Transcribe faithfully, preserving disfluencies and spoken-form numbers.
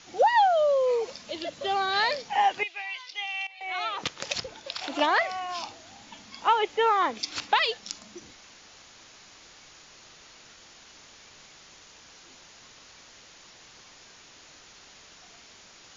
Woo! Is it still on? Happy birthday! Oh. Is it on? Oh, it's still on. Bye!